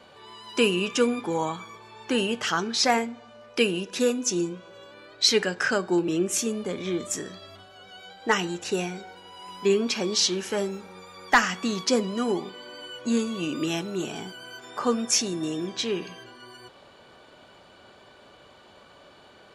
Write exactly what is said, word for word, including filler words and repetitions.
对于中国，对于唐山，对于天津，是个刻骨铭心的日子。那一天凌晨时分，大地震怒，阴雨绵绵，空气凝滞。